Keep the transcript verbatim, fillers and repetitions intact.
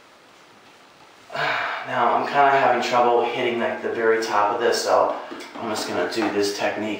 Now I'm kind of having trouble hitting like the very top of this, so I'm just going to do this technique.